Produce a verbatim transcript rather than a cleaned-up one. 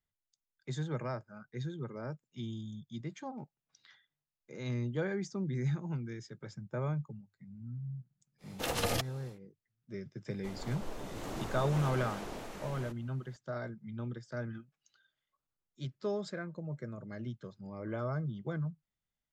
Eso es verdad, ¿ah? Eso es verdad. Y, y de hecho, eh, yo había visto un video donde se presentaban como que en un, en un medio de, de- de televisión y cada uno hablaba, ¿no? Hola, mi nombre es tal, mi nombre es tal, mi nom-". Y todos eran como que normalitos, ¿no? Hablaban y bueno.